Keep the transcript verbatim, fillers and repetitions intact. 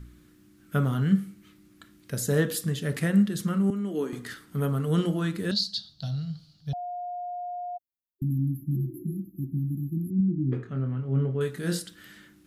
Wenn man das Selbst nicht erkennt, ist man unruhig. Und wenn man unruhig ist, dann wird man unruhig. Und wenn man unruhig ist,